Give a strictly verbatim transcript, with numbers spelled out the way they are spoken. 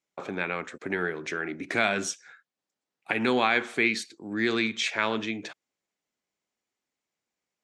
in that entrepreneurial journey, because I know I've faced really challenging times